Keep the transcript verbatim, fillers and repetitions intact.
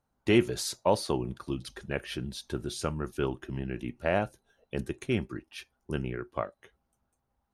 Davis also includes connections to the Somerville Community Path and the Cambridge Linear Park.